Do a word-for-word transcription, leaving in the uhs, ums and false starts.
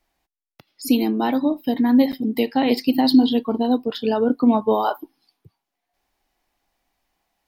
Sin embargo, Fernández-Fonteca es quizás más recordado por su labor como abogado.